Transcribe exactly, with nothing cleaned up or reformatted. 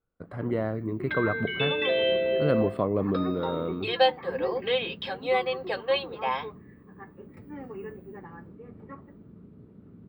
tham gia những cái câu lạc bộ khác. Đó là một phần là mình, ờ 일반 도로를 경유하는 경로입니다.